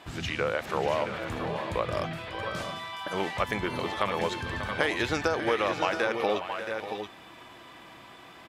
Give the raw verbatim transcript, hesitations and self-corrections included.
Vegeta after a while. But uh, uh I think the comment was, hey, isn't that what uh, my dad calls? My dad calls.